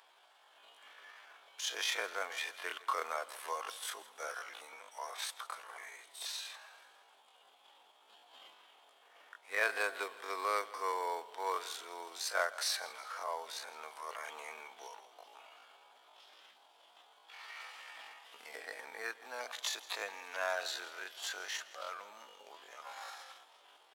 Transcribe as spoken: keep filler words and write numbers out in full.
Przesiadam się tylko na dworcu Berlin-Ostkreuz. Jadę do byłego obozu Sachsenhausen w Oranienburgu. Nie wiem jednak, czy te nazwy coś panu mówią.